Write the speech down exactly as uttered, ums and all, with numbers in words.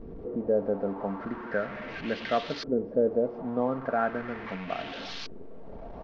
de, de, del conflicte, les tropes franceses no entraren en combat.